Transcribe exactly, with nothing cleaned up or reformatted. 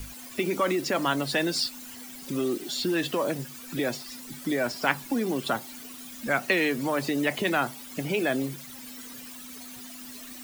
det kan godt irritere mig, når Sannes, du ved, side af historien bliver, bliver sagt uimodsagt. Ja. Øh, hvor jeg siger, jeg kender en helt anden